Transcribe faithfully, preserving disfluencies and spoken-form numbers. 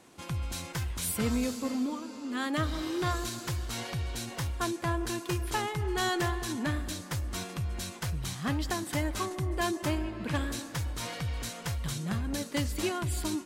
C'est mieux pour moi, nanana, en tant que qui fait nanana. Mes anges dans seront dans tes bras, ton âme et tes yeux sont